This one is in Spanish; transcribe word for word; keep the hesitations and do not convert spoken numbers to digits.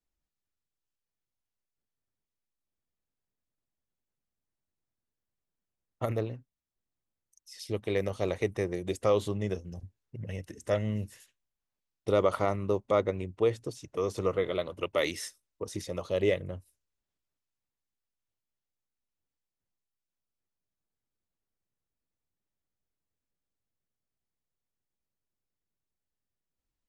Ándale. Es lo que le enoja a la gente de, de Estados Unidos, ¿no? Imagínate, están trabajando, pagan impuestos y todo se lo regalan a otro país. Pues sí se enojarían, ¿no?